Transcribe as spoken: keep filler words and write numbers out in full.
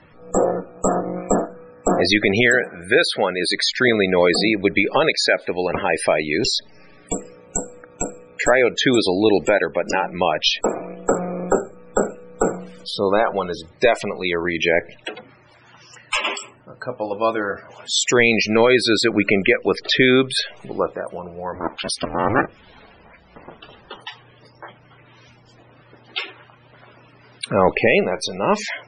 As you can hear, this one is extremely noisy. It would be unacceptable in hi-fi use. Triode two is a little better, but not much. So that one is definitely a reject. A couple of other strange noises that we can get with tubes. We'll let that one warm up just a moment. Okay, that's enough.